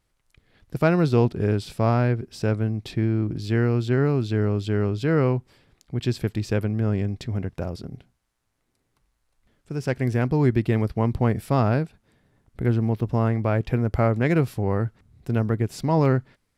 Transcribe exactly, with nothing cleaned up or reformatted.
The final result is five seven two zero zero zero zero zero, which is fifty-seven million two hundred thousand. For the second example, we begin with one point five. Because we're multiplying by ten to the power of negative four, the number gets smaller,